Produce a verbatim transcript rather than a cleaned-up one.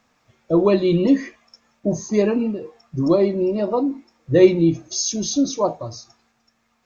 Awal-inek uffiren d wayen-nniḍen d ayen yeffessusen s waṭas.